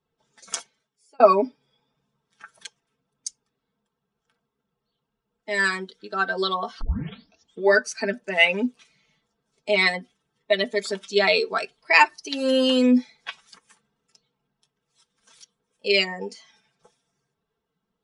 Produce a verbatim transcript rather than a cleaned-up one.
So, and you got a little works kind of thing, and benefits of D I Y crafting, and